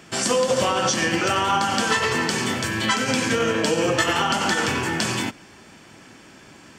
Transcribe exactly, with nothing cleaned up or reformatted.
S-o facem lată, încă o dată.